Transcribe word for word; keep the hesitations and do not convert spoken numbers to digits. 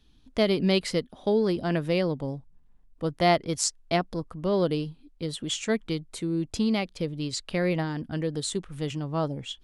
that it makes it wholly unavailable, but that its applicability is restricted to routine activities carried on under the supervision of others.